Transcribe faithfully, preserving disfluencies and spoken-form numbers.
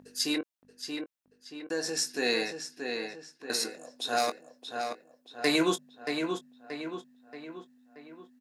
sí, sí, sí, es este, este, este, o sea, o sea, seguir bus, seguir bus, seguir bus, seguir bus, seguir bus.